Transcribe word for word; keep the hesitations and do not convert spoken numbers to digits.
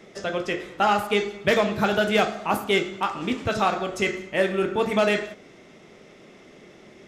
চেষ্টা করছে, তারা আজকে বেগম খালেদা জিয়া আজকে মিথ্যাচার করছে, এগুলোর প্রতিবাদে